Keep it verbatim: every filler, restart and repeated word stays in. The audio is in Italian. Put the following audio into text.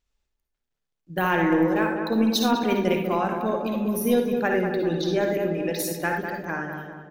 Da allora cominciò a prendere corpo il Museo di Paleontologia dell'Università di Catania.